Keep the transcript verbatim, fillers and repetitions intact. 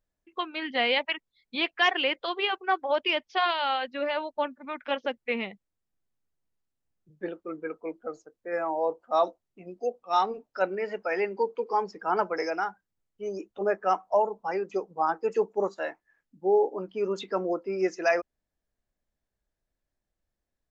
को मिल जाए या फिर ये कर ले तो भी अपना बहुत ही अच्छा जो है वो कंट्रीब्यूट कर सकते हैं। बिल्कुल बिल्कुल कर सकते हैं। और काम, इनको काम करने से पहले इनको तो काम सिखाना पड़ेगा ना कि तुम्हें काम। और भाई जो वहाँ के जो पुरुष है वो उनकी रुचि कम होती है ये सिलाई